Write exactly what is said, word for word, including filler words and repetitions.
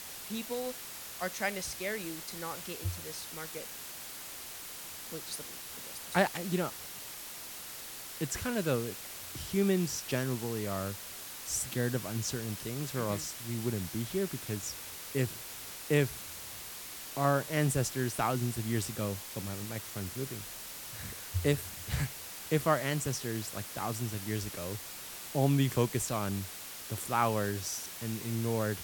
people are trying to scare you to not get into this market. Wait, just let me address this. I, I, you know, it's kind of though, humans generally are scared of uncertain things, or mm-hmm. else we wouldn't be here. Because if if our ancestors thousands of years ago, oh my microphone's moving. if if our ancestors like thousands of years ago only focused on the flowers and ignored